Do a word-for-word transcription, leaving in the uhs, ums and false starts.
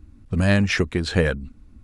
The man shook his head.